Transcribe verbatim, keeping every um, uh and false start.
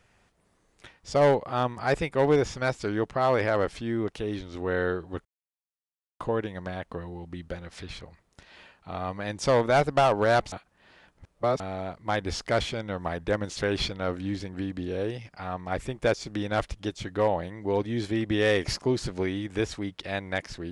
So um, I think over the semester you'll probably have a few occasions where recording a macro will be beneficial. Um, and so that about wraps up uh, my discussion or my demonstration of using V B A. Um, I think that should be enough to get you going. We'll use V B A exclusively this week and next week.